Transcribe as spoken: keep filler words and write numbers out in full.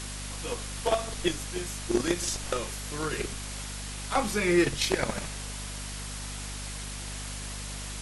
The fuck is this list of three? I'm sitting here chilling.